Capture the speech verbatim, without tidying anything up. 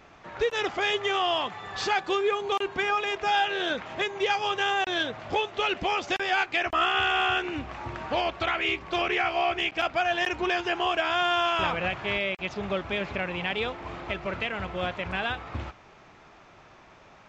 Tinerfeño sacudió un golpeo letal en diagonal junto al poste de Ackerman. Otra victoria agónica para el Hércules de Mora. La verdad que, que es un golpeo extraordinario. El portero no puede hacer nada.